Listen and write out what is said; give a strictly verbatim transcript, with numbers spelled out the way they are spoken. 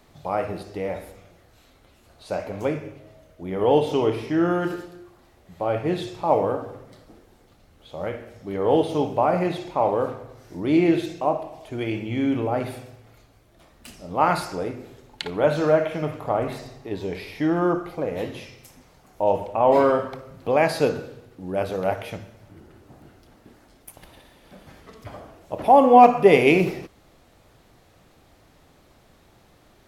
by his death. Secondly, we are also assured by his power, sorry, we are also by his power raised up to a new life. And lastly, the resurrection of Christ is a sure pledge of our blessed resurrection. Upon what day